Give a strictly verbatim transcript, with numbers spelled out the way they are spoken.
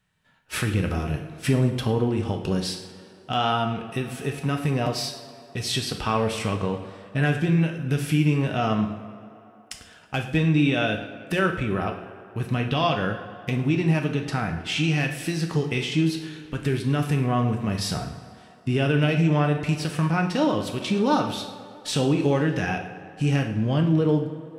forget about it. Feeling totally hopeless. Um, if, if nothing else, it's just a power struggle. And I've been the feeding, um, I've been the uh, therapy route with my daughter, and we didn't have a good time. She had physical issues, but there's nothing wrong with my son. The other night he wanted pizza from Pontillo's, which he loves. So we ordered that. He had one little